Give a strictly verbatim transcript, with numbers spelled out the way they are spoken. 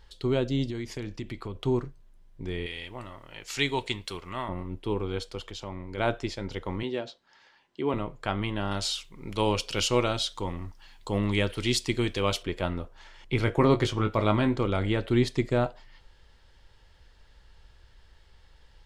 Estuve allí, yo hice el típico tour de, bueno, free walking tour, ¿no? Un tour de estos que son gratis, entre comillas. Y bueno, caminas dos, tres horas con, con un guía turístico y te va explicando. Y recuerdo que sobre el Parlamento, la guía turística